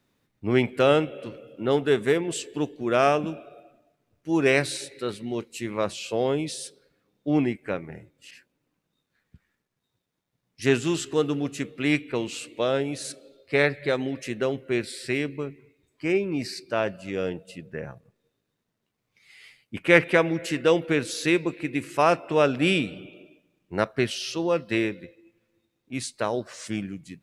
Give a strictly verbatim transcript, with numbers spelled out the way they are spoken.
No entanto, não devemos procurá-lo por estas motivações unicamente. Jesus, quando multiplica os pães, quer que a multidão perceba quem está diante dela. E quer que a multidão perceba que, de fato, ali, na pessoa dele, está o Filho de